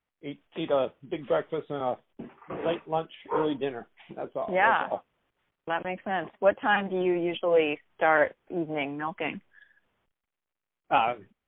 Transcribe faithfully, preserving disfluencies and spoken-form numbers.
eat eat a big breakfast and a late lunch, early dinner. That's all. Yeah, that's all. That makes sense. What time do you usually start evening milking? Uh,